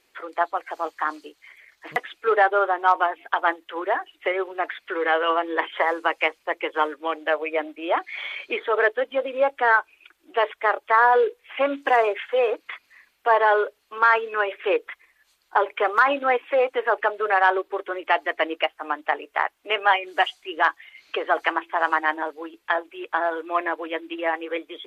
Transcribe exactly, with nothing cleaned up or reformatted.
afrontar qualsevol canvi. Ser explorador de noves aventures, ser un explorador en la selva aquesta que és el món d'avui en dia, i sobretot jo diria que descartar el sempre he fet per el mai no he fet. El que mai no he fet és el que em donarà l'oportunitat de tenir aquesta mentalitat. Anem a investigar què és el que m'està demanant el, el, el món avui en dia a nivell digital.